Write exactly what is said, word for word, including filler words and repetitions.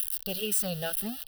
Did he say nothing?